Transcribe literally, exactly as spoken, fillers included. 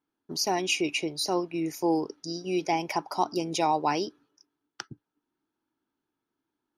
上廚全數預付已預訂及確認座位